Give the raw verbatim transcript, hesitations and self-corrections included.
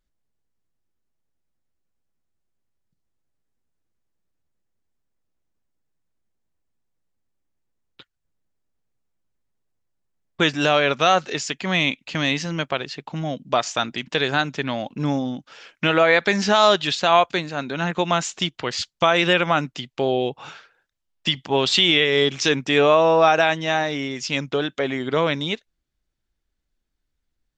Pues la verdad, este que me, que me dices me parece como bastante interesante. No, no, no lo había pensado. Yo estaba pensando en algo más tipo Spider-Man, tipo, tipo, sí, el sentido araña y siento el peligro venir.